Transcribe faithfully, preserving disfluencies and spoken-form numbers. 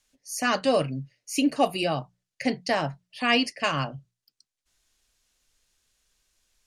Sadwrn, sy'n cofio, cyntaf, rhaid cael.